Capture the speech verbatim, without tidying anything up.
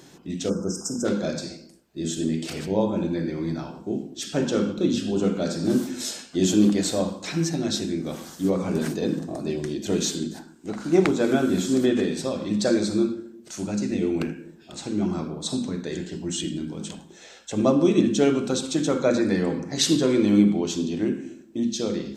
일 절부터 십칠 절까지 예수님의 계보와 관련된 내용이 나오고 십팔 절부터 이십오 절까지는 예수님께서 탄생하시는 것 이와 관련된 내용이 들어있습니다. 크게 보자면 예수님에 대해서 일 장에서는 두 가지 내용을 설명하고 선포했다 이렇게 볼 수 있는 거죠. 전반부인 일 절부터 십칠 절까지 내용, 핵심적인 내용이 무엇인지를 일 절이